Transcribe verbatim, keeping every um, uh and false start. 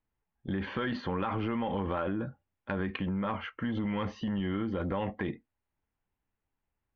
Les feuilles sont largement ovales, avec une marge plus ou moins sinueuse à dentée.